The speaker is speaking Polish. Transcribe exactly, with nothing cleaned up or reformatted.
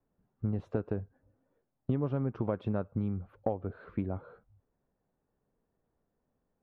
Niestety, nie możemy czuwać nad nim w owych chwilach.